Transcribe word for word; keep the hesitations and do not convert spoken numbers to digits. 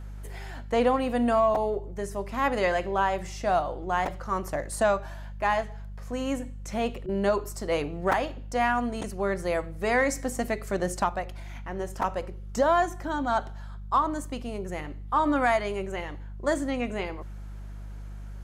They don't even know this vocabulary, like live show, live concert. So guys, please take notes today. Write down these words. They are very specific for this topic, and this topic does come up on the speaking exam, on the writing exam, listening exam.